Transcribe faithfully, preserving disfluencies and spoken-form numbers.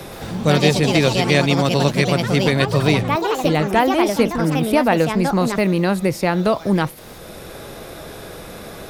Bueno, tiene sentido, así que animo a todos que participen en estos días. El alcalde se pronunciaba en los mismos términos, deseando una